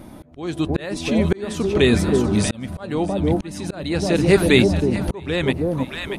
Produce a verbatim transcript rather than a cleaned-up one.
Depois do teste veio a surpresa, o exame falhou e precisaria ser refeito. O problema é